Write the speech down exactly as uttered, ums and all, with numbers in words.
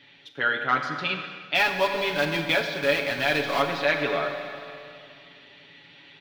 It's Perry Constantine, and welcoming a new guest today, and that is August Aguilar.